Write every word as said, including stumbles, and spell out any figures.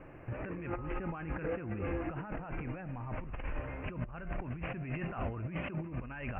अवसर में भविष्यवाणी करते हुए कहा था कि वह महापुरुष जो भारत को विश्व विजेता और विश्व गुरु बनाएगा